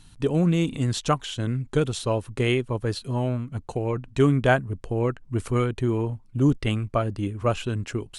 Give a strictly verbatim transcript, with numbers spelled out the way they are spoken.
The only instruction Kurtasov gave of his own accord during that report referred to looting by the Russian troops.